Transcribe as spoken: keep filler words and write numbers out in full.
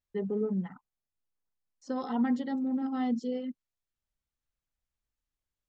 বলুন না। সো আমার যেটা মনে হয় যে